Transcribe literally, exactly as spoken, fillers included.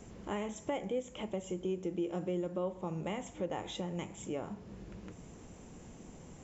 I expect this capacity to be available for mass production next year.